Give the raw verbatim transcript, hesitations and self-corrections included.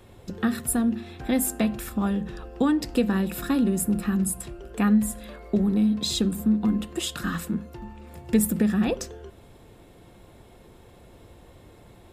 achtsam, respektvoll und gewaltfrei lösen kannst, ganz ohne Schimpfen und Bestrafen. Bist du bereit?